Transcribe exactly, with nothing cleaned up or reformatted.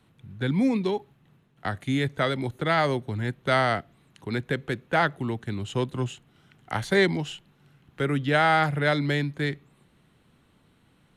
del mundo. Aquí está demostrado con, esta, con este espectáculo que nosotros hacemos, pero ya realmente